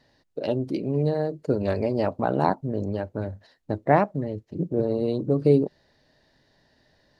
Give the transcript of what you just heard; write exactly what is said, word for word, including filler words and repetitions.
Em chỉ ờ, thường là nghe nhạc ballad này, nhạc ờ, nhạc rap này, rồi đôi khi